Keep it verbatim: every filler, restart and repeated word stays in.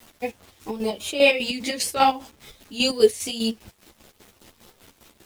on that share you just saw, you would see